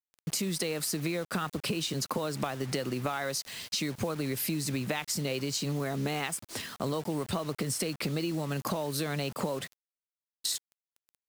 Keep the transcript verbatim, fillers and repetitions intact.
Tuesday of severe complications caused by the deadly virus. She reportedly refused to be vaccinated. She didn't wear a mask. A local Republican state committee woman called Zernick, quote,